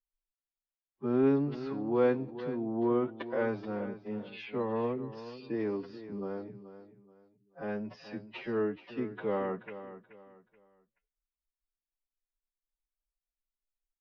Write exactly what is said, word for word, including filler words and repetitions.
Burns went to work as an insurance salesman and security guard.